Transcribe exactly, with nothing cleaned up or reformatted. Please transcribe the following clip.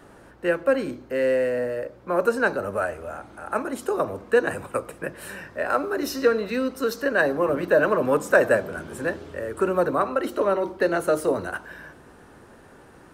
でやっぱり、えーまあ、私なんかの場合はあんまり人が持ってないものってね、あんまり市場に流通してないものみたいなものを持ちたいタイプなんですね。えー、車でもあんまり人が乗ってなさそうな